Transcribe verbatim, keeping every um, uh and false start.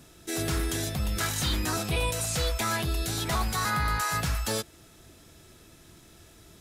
街の天使がいいのか